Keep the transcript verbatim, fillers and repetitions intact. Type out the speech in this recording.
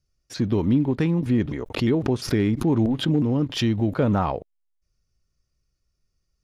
Esse domingo tem um vídeo que eu postei por último no antigo canal.